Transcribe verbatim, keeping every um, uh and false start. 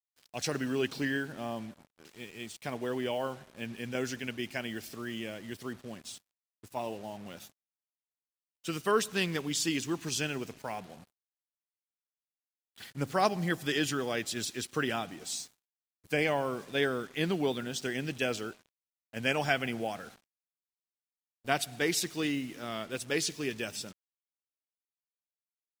I'll try to be really clear. Um, it, it's kind of where we are, and, and those are going to be kind of your three uh, your three points to follow along with. So the first thing that we see is we're presented with a problem. And the problem here for the Israelites is, is pretty obvious. They are they are in the wilderness, they're in the desert, and they don't have any water. That's basically uh, that's basically a death sentence.